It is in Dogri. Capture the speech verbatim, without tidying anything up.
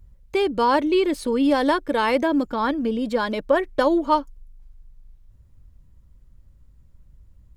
ते बाह्‌रली रसोई आह्‌ला कराए दा मकान मिली जाने पर टऊ हा।